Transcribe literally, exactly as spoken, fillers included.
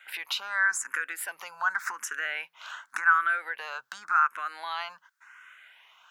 off your chairs and go do something wonderful today. Get on over to Bebop Online.